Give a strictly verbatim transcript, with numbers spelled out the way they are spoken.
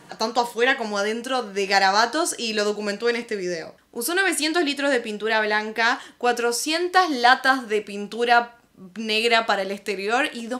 tanto afuera como adentro de garabatos, y lo documentó en este video. Usó novecientos litros de pintura blanca, cuatrocientas latas de pintura negra para el exterior y dos